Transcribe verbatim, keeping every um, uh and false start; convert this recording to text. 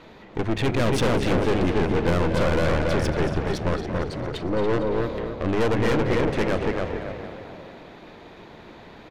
If we took out seventeen fifty, then the downside I anticipate that this market is much lower. On the other hand, if we can take out, take out, take out.